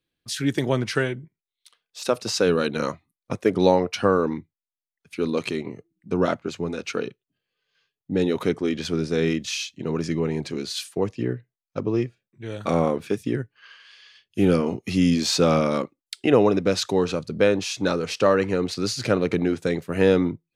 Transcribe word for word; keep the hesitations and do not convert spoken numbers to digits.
So who do you think won the trade? It's tough to say right now. I think long term, if you're looking, the Raptors won that trade. Immanuel Quickley, just with his age, you know, what is he going into his fourth year, I believe? Yeah. Um, fifth year. You know, he's, uh, you know, one of the best scorers off the bench. Now they're starting him. So this is kind of like a new thing for him.